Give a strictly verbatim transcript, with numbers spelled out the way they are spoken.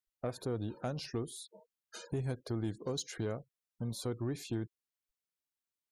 After the Anschluss, he had to leave Austria and sought refuge